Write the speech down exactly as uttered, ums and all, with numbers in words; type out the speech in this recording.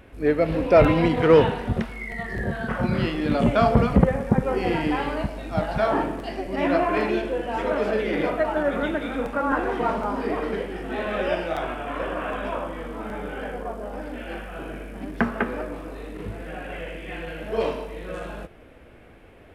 E vam muntar un micro al mig de la taula i alçar una presa i cosa seria?